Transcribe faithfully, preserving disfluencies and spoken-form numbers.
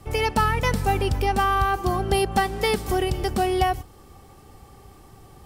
பாடம் படிக்கவா பூமி பந்தை புரிந்து கொள்ள